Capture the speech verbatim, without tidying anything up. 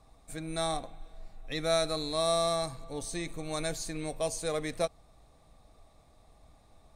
في النار. عباد الله، أوصيكم ونفسي المقصر بتقوى